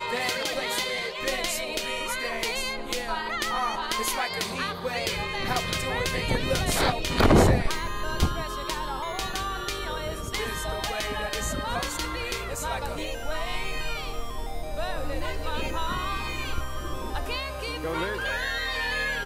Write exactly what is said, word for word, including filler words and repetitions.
There ain't no place where it been smooth these days. Yeah, uh, it's like a heat wave. How we do it make it look so cliche. Is this the way that it's supposed to be? It's like a heat wave burning in my heart. I can't keep Yo,